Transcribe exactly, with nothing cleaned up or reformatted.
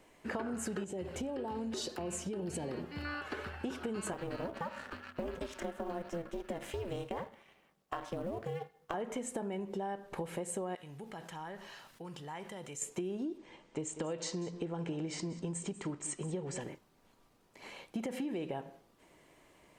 Willkommen zu dieser Theo-Lounge aus Jerusalem. Ich bin Sabine Rothach und ich treffe heute Dieter Viehweger, Archäologe, Alttestamentler, Professor in Wuppertal und Leiter des D E I, des Deutschen Evangelischen Instituts in Jerusalem. Dieter Viehweger,